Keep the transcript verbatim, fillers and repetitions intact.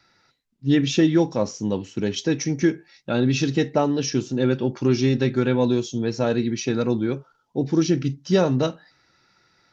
diye bir şey yok aslında bu süreçte. Çünkü yani bir şirketle anlaşıyorsun. Evet, o projeyi de görev alıyorsun vesaire gibi şeyler oluyor. O proje bittiği anda